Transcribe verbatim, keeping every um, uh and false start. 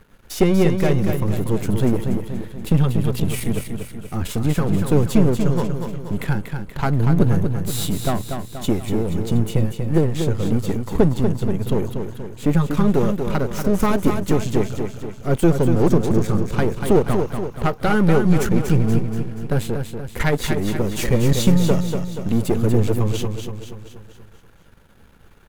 鲜艳概念的方式做纯粹演绎，听上去就挺虚的啊。实际上我们最后进入之后，你看它能不能起到解决我们今天认识和理解困境的这么一个作用。实际上康德他的出发点就是这个，而最后某种程度上他也做到，他当然没有一锤定音，但是开启了一个全新的理解和认识方式。